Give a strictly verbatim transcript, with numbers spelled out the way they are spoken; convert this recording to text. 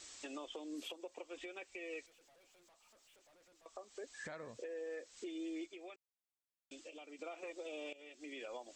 No, son, son dos profesiones que, que se, parecen, se parecen bastante. Claro. Eh, y, y bueno, el arbitraje es mi vida, vamos.